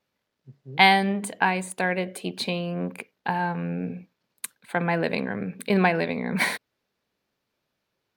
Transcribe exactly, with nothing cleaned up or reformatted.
Mhm. And I started teaching, um, from my living room in my living room.